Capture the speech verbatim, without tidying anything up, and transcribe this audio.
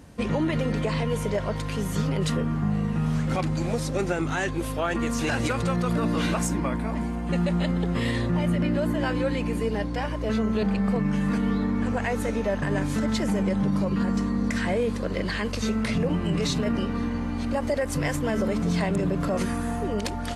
Unbedingt die Geheimnisse der Haute Cuisine enthüllen. Komm, du musst unserem alten Freund jetzt nicht... Ja, doch, doch, doch, doch, doch, lass ihn mal, komm. Als er die Dose Ravioli gesehen hat, da hat er schon blöd geguckt. Aber als er die dann à la Fritsche serviert bekommen hat, kalt und in handliche Klumpen geschnitten, ich glaube, der hat er zum ersten Mal so richtig Heimweh bekommen. Hm.